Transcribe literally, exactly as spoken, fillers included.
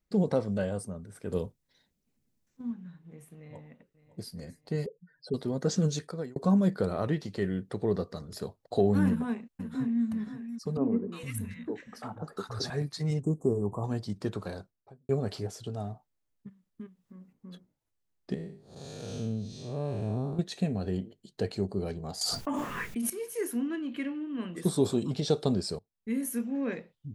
とも多分ないはずなんですけど、そうなんですあね。ですね。で、そうで、私の実家が横浜駅から歩いて行けるところだったんですよ。幸運にも。はいはい。はい。うんうんうん。そうなので、いいですね。そうあ、なんか近いうちに出て横浜駅行ってとかやったような気がするな。うんうんうんうん。で、高知県まで行った記憶があります。あ、一日でそんなに行けるもんなんですか？そうそうそう、行けちゃったんですよ。えー、すごい。